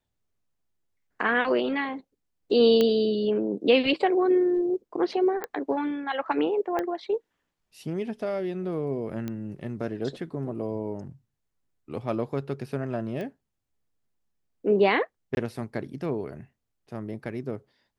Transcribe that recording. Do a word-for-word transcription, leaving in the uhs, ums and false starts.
Ah, buena. ¿Y, ¿y has visto algún, ¿cómo se llama? ¿Algún alojamiento o algo así? Sí, mira, estaba viendo en, en Bariloche como lo- los alojos estos que son en la nieve, ¿Ya? pero son caritos, weón. Son bien caritos.